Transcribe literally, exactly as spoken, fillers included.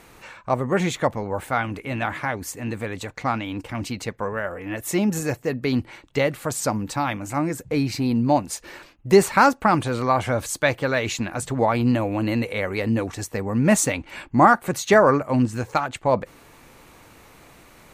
of a British couple were found in their house in the village of Cloneen, County Tipperary, and it seems as if they'd been dead for some time, as long as eighteen months. This has prompted a lot of speculation as to why no one in the area noticed they were missing. Mark Fitzgerald owns the Thatch Pub